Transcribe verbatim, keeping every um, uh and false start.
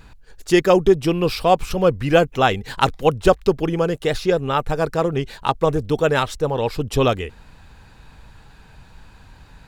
চেকআউটের জন্য সবসময় বিরাট লাইন আর পর্যাপ্ত পরিমাণে ক্যাশিয়ার না থাকার কারণেই আপনাদের দোকানে আসতে আমার অসহ্য লাগে।